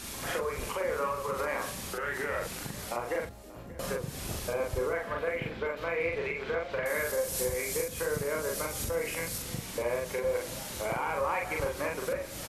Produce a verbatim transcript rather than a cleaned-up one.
so we can clear those with them. Very good. I guess that uh, the recommendation's been made that he was up there, that uh, he did serve the other administration, that uh, uh, I like him as an individual.